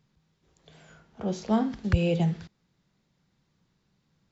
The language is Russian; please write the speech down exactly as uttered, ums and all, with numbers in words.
руслан верин